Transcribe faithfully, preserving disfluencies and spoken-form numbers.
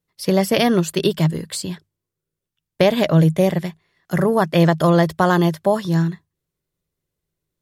sillä se ennusti ikävyyksiä. Perhe oli terve, ruuat eivät olleet palaneet pohjaan.